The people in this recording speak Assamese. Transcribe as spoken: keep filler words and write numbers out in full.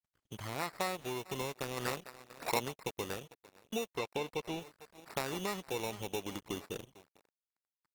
ধাৰাসাৰ বৰষুণৰ কাৰণে শ্ৰমিকসকলে মোৰ প্ৰকল্পটো চাৰি মাহ পলম হ'ব বুলি কৈছে।